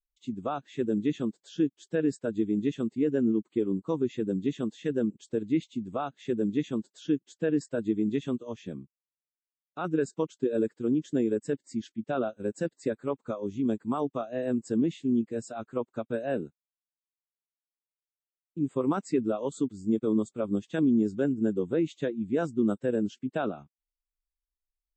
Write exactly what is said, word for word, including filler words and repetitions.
dwa siedemdziesiąt trzy czterysta dziewięćdziesiąt jeden lub kierunkowy siedemdziesiąt siedem czterdzieści dwa siedemdziesiąt trzy czterysta dziewięćdziesiąt osiem. Adres poczty elektronicznej recepcji szpitala recepcja kropka ozimek małpa e m c myślnik s a kropka p l. Informacje dla osób z niepełnosprawnościami niezbędne do wejścia i wjazdu na teren szpitala.